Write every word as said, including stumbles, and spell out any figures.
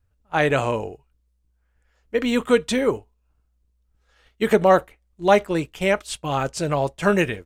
Idaho. Maybe you could too. You could mark likely camp spots and alternatives.